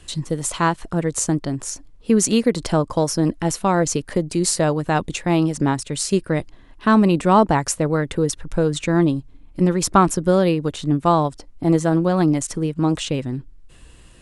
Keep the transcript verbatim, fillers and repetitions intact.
into this half-uttered sentence. He was eager to tell Coulson, as far as he could do so without betraying his master's secret, how many drawbacks there were to his proposed journey, and the responsibility which it involved, and his unwillingness to leave Monkshaven.